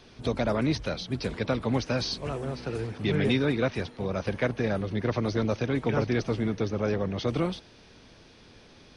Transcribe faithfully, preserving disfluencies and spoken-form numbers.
Caravanistas. Michel, ¿qué tal? ¿Cómo estás? Hola, buenas tardes. Bienvenido y gracias por acercarte a los micrófonos de Onda Cero y compartir gracias. estos minutos de radio con nosotros.